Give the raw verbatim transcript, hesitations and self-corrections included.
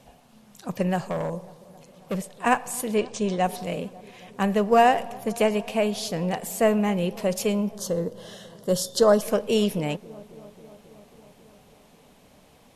up in the hall. It was absolutely lovely. And the work, the dedication that so many put into this joyful evening.